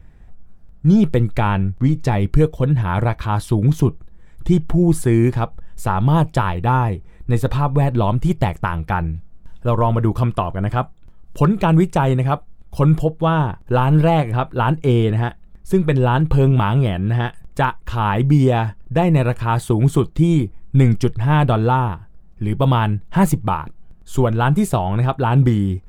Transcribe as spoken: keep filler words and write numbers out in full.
นี่เป็นการวิจัยเพื่อค้นหาราคาสูงสุดที่ผู้ซื้อครับสามารถจ่ายได้ในสภาพแวดล้อมที่แตกต่างกันเราลองมาดูคำตอบกันนะครับผลการวิจัยนะครับค้นพบว่าร้านแรกครับร้าน A นะฮะซึ่งเป็นร้านเพิงหมาแหงนนะฮะจะขายเบียร์ได้ในราคาสูงสุดที่ หนึ่งจุดห้า ดอลลาร์หรือประมาณห้าสิบบาทส่วนร้านที่สองนะครับร้าน B